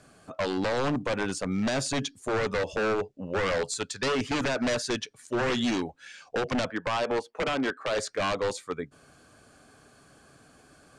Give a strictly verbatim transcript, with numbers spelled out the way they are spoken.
alone, but it is a message for the whole world. So today, hear that message for you. Open up your Bibles, put on your Christ goggles for the